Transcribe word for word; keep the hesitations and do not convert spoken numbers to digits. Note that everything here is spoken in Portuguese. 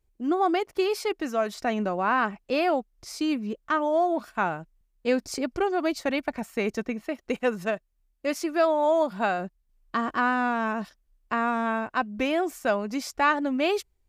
No momento que este episódio está indo ao ar, eu tive a honra, eu, t... eu provavelmente chorei pra cacete, eu tenho certeza. Eu tive a honra, a, a, a, a bênção de estar no mesmo